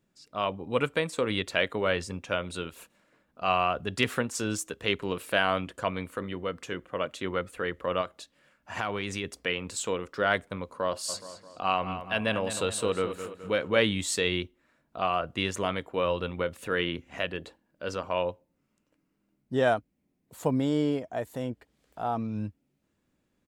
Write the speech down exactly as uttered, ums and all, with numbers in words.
Uh, what have been sort of your takeaways in terms of uh, the differences that people have found coming from your Web two product to your Web three product, how easy it's been to sort of drag them across, um, and then also sort of where, where you see uh, the Islamic world and Web three headed as a whole? Yeah, for me, I think um,